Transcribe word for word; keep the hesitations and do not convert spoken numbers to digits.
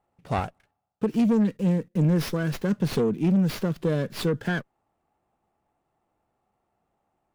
plot. But even in, in this last episode, even the stuff that Sir Pat